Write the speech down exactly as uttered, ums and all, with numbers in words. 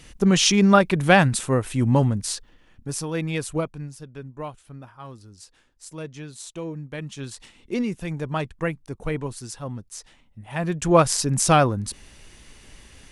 The machine-like advanced for a few moments. Miscellaneous weapons had been brought from the houses, sledges, stone benches, anything that might break the Quabos' helmets, and handed to us in silence.